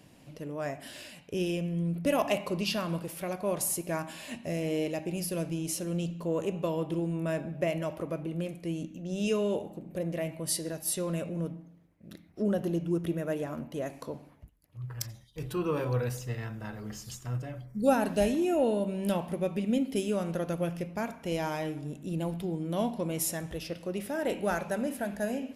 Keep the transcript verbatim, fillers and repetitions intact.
lo è. E, però ecco, diciamo che fra la Corsica, eh, la penisola di Salonicco e Bodrum, beh no, probabilmente io prenderei in considerazione uno, una delle due prime varianti, ecco. Ok. E tu dove vorresti andare quest'estate? Guarda, io no, probabilmente io andrò da qualche parte a- in autunno, come sempre cerco di fare. Guarda, a me francamente